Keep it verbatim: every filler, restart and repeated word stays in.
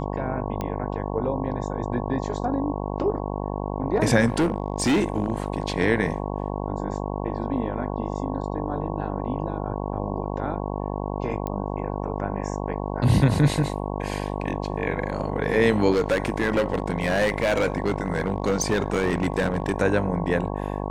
Bélgica, vinieron aquí a Colombia, en esta, de, de hecho están en tour mundial. ¿Están en tour? Sí, uff, qué chévere. Entonces ellos vinieron aquí, si no estoy mal, en abril a, a Bogotá. Qué concierto tan espectacular. Qué chévere, hombre. En Bogotá que tienes la oportunidad de cada ratico tener un concierto de literalmente talla mundial.